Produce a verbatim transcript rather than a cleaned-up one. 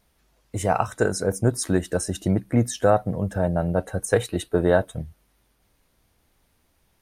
Ich erachte es als nützlich, dass sich die Mitgliedstaaten untereinander tatsächlich bewerten.